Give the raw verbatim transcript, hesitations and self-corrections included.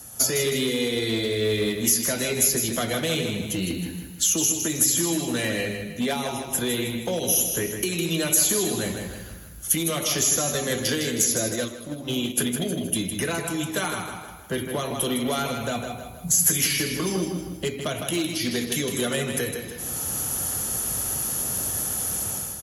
serie di scadenze di pagamenti, sospensione di altre imposte, eliminazione fino a cessata emergenza di alcuni tributi, gratuità per quanto riguarda strisce blu e parcheggi per chi ovviamente